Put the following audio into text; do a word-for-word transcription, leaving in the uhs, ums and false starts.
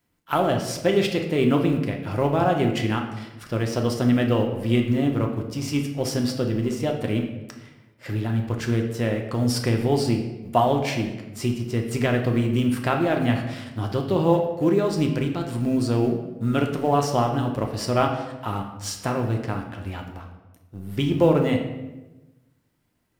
Ale späť ešte k tej novinke Hrobára devčina, v ktorej sa dostaneme do Viedne v roku tisícosemstodeväťdesiattri. Chvíľami počujete konské vozy, valčík, cítite cigaretový dym v kaviarniach, no a do toho kuriózny prípad v múzeu, mŕtvola slávneho profesora a staroveká kliatba. Výborne!